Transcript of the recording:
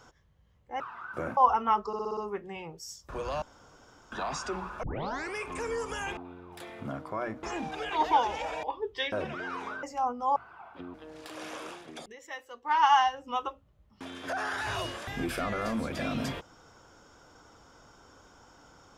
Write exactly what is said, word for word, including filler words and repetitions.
But oh, I'm not good with names. Well, uh, lost him. Come here, man. Not quite. Oh, Jason. As y'all know, this had surprise, mother. We found our own way down there.